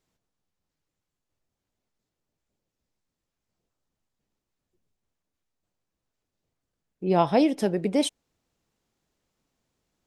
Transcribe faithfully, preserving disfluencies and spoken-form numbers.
Ya hayır tabii bir de